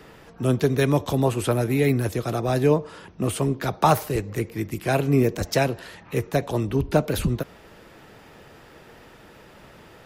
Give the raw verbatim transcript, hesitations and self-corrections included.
No entendemos cómo Susana Díaz e Ignacio Caraballo no son capaces de criticar ni de tachar esta conducta presunta.